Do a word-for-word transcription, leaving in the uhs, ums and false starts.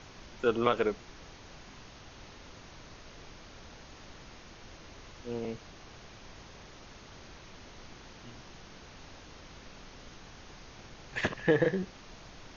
المغرب. مم.